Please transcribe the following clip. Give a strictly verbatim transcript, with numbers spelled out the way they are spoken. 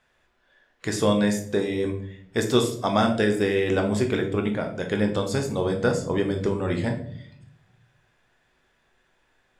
que son este, estos amantes de la música electrónica de aquel entonces, noventas, obviamente un origen.